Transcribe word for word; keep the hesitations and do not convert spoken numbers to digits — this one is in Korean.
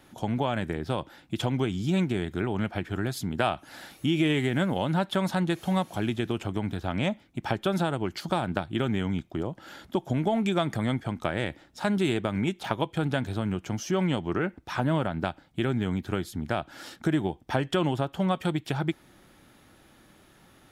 권고안에 대해서 이 정부의 이행 계획을 오늘 발표를 했습니다. 이 계획에는 원하청 산재 통합관리제도 적용 대상에 이 발전 산업을 추가한다 이런 내용이 있고요. 또 공공기관 경영평가에 산재 예방 및 작업 현장 개선 요청 수용 여부를 반영을 한다 이런 내용이 들어 있습니다. 그리고 발전 오사 통합협의체 합의